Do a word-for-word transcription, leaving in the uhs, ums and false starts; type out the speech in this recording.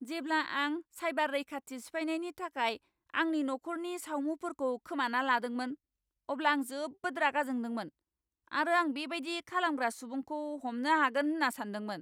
जेब्ला आं साइबार रैखाथि सिफायनायनि थाखाय आंनि नखरनि सावमुफोरखौ खोमाना लादोंमोन, अब्ला आं जोबोद रागा जोंदोंमोन आरो आं बेबायदि खालामग्रा सुबुंखौ हमनो हागोन होन्ना सानदोंमोन।